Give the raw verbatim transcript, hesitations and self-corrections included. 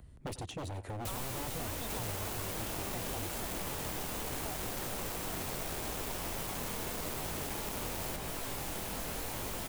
Mister Cheesacre was one of our